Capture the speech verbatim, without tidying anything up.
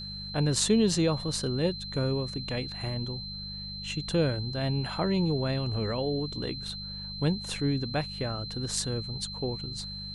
and as soon as the officer let go of the gate handle, she turned and, hurrying away on her old legs, went through the backyard to the servants' quarters.